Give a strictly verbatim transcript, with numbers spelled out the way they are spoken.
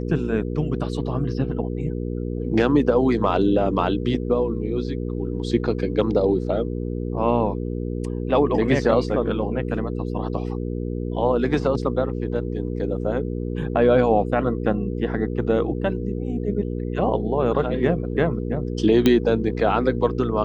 شفت التون بتاع صوته عامل ازاي في الاغنيه؟ جامد قوي مع ال... مع البيت بقى والميوزك والموسيقى كانت جامده قوي فاهم. اه لا والاغنيه ليجاسي كانت اصلا الاغنيه كلماتها بصراحه تحفه. اه ليجاسي اصلا بيعرف يدندن كده فاهم. ايوه ايوه هو فعلا كان في حاجات كده وكلميني بال يا الله يا راجل ايوه جامد جامد جامد. تلاقيه بيدندن كده. عندك برضو اللي